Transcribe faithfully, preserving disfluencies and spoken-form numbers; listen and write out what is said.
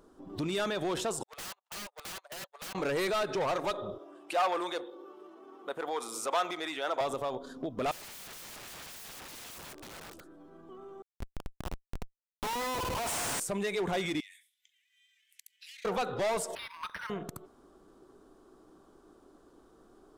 दुनिया में वो शख्स गुलाम गुलाम है, गुलाम रहेगा जो हर वक्त, क्या बोलूंगे मैं, फिर वो जबान भी मेरी जो है ना बाज़ दफा वो बला, समझेंगे उठाई गिरी है, हर वक्त बॉस